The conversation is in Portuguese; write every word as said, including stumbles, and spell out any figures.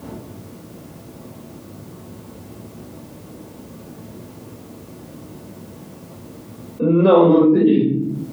Não, não tem.